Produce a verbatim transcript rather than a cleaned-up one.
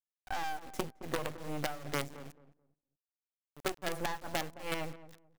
uh, to, to build a billion dollar business. Because last time I'm saying,